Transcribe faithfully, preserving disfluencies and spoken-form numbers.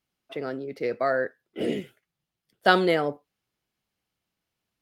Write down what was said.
on YouTube are thumbnail